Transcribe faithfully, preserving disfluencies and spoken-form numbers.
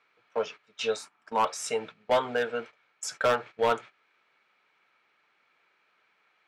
the project is just sent one level, it's the current one.